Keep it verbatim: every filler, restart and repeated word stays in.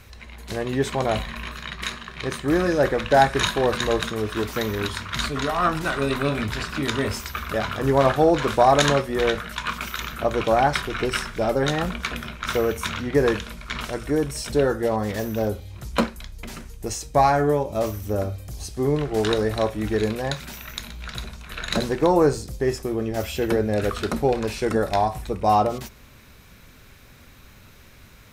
And then you just want to, it's really like a back and forth motion with your fingers. So your arm's not really moving, just to your wrist. Yeah, and you want to hold the bottom of your, of the glass with this, the other hand. So it's, you get a, a good stir going, and the, the spiral of the spoon will really help you get in there. And the goal is basically when you have sugar in there that you're pulling the sugar off the bottom